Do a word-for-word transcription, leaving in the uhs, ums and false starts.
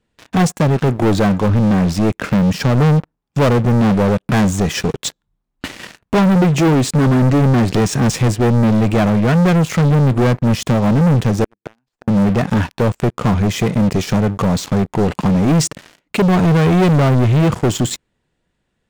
از طریق گذرگاه مرزی کرمشالوم وارد نوار غزه شد. بارنابی جویس نماینده مجلس از حزب ملی گرایان در استرالیا میگوید مشتاقانه منتظر در مورد اهداف کاهش انتشار گازهای گلخانه‌ای است که با ارائه لایحه خصوصی